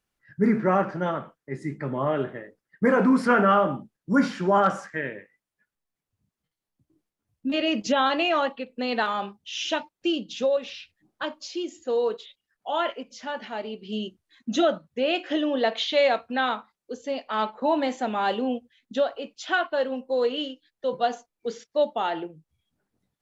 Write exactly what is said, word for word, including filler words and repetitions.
मेरी प्रार्थना ऐसी कमाल है, मेरा दूसरा नाम विश्वास है। मेरे जाने और कितने नाम, शक्ति, जोश, अच्छी सोच और इच्छाधारी भी, जो देख लूं लक्ष्य अपना उसे आंखों में संभालूं, जो इच्छा करूं कोई तो बस उसको पालूं।